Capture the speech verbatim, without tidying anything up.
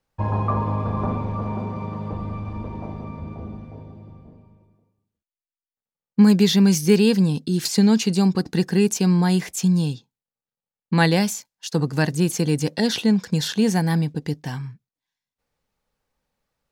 Мы бежим из деревни и всю ночь идем под прикрытием моих теней, молясь, чтобы гвардейцы леди Эшлинг не шли за нами по пятам.